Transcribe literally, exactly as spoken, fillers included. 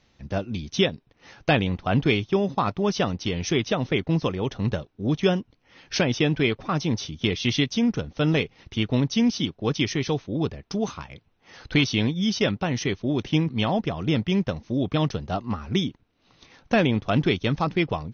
的李健，带领团队优化多项减税降费工作流程的吴娟，率先对跨境企业实施精准分类，提供精细国际税收服务的朱海，推行一线办税服务厅秒表练兵等服务标准的马丽，带领团队研发推广